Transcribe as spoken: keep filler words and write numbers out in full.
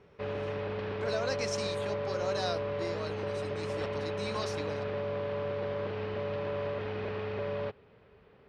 Pero la verdad que sí, yo por ahora veo algunos indicios positivos y bueno,